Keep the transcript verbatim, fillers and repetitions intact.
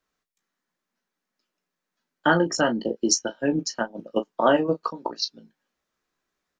Alexander is the hometown of Iowa Congressman